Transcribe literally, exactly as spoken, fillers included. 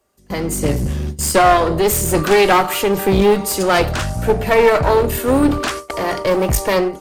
Expensive. So this is a great option for you to like prepare your own food uh, and expend